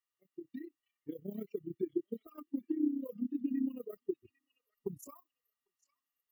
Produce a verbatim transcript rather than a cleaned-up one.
à côté, et on va mettre la bouteille de coca à côté ou la bouteille de limonade à côté. Comme ça,